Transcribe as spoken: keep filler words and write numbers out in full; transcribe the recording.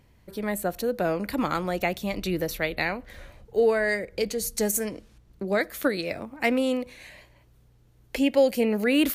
working myself to the bone. Come on, like, I can't do this right now. Or it just doesn't work for you. I mean, people can read